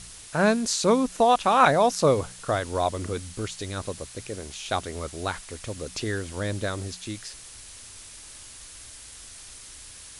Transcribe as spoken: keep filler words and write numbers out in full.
"And so thought I also," cried Robin Hood, bursting out of the thicket and shouting with laughter till the tears ran down his cheeks.